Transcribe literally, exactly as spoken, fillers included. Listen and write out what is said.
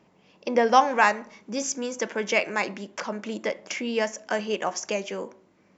in the long run this means the project might be completed three years ahead of schedule